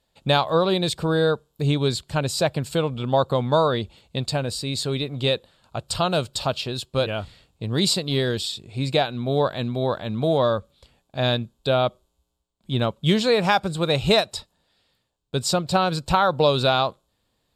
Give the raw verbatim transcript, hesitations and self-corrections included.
Now, early in his career, he was kind of second fiddle to DeMarco Murray in Tennessee, so he didn't get a ton of touches. But yeah. in recent years, he's gotten more and more and more. And, uh, you know, usually it happens with a hit, but sometimes a tire blows out.